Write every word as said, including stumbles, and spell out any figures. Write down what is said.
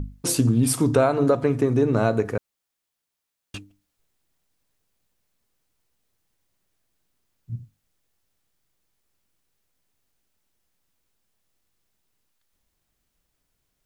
consigo. E escutar não dá pra entender nada, cara.